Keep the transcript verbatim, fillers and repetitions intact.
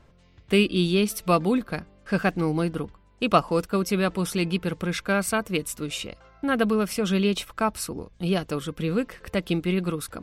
«Ты и есть бабулька?» — хохотнул мой друг. «И походка у тебя после гиперпрыжка соответствующая. Надо было все же лечь в капсулу, я-то уже привык к таким перегрузкам».